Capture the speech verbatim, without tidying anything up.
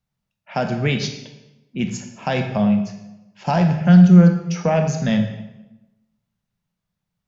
had reached its high point, five hundred tribesmen.